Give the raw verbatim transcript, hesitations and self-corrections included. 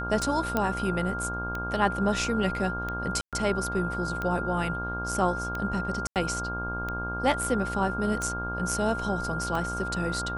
Let all fry a few minutes, then add the mushroom liquor and two tablespoonfuls of white wine, salt and pepper to taste. Let simmer five minutes and serve hot on slices of toast.